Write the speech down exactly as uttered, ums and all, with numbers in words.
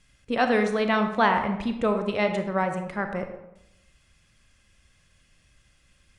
The others lay down flat and peeped over the edge of the rising carpet.